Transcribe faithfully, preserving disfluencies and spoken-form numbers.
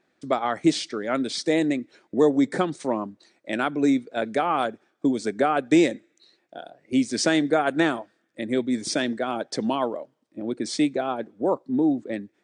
about our history, understanding where we come from. And I believe a God who was a God then, uh, he's the same God now, and he'll be the same God tomorrow. And we can see God work, move, and